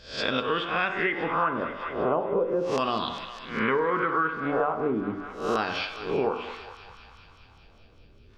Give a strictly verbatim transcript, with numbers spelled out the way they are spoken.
In the first half, April twentieth, I'll put this one on neurodiversity dot me slash course.